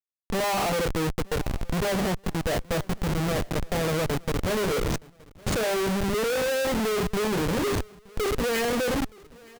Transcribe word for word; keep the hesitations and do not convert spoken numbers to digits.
law out of it, you don't have to be that person to be met to follow what it is. So, your review is random